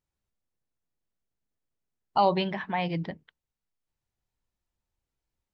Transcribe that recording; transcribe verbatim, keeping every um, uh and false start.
اه بينجح معايا جدا.